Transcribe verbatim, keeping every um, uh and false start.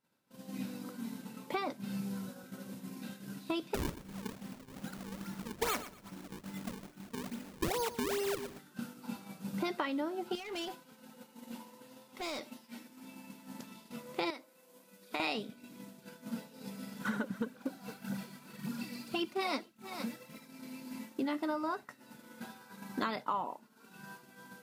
Pip. Hey, Pip. Pip, I know you hear me. Pip. Pip. Hey. Hey, Pip. Pip. You're not gonna look? Not at all.